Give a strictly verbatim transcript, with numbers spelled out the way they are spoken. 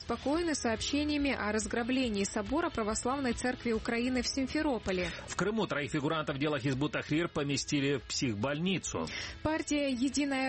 Спокойны сообщениями о разграблении собора Православной Церкви Украины в Симферополе. В Крыму троих фигурантов дела Хизбут Тахрир поместили в психбольницу. Партия «Единая